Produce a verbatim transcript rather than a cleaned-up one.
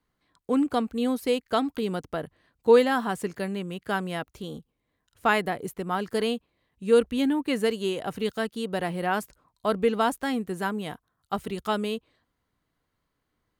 ان کمپنیوں سے کم قیمت پر کوئلہ حاصل کرنے میں کامیاب تھیں فائدہ استعمال کریں یورپینوں کے ذریعے افریقہ کی براہ راست اور بالواسطہ انتظامیہ افریقہ میں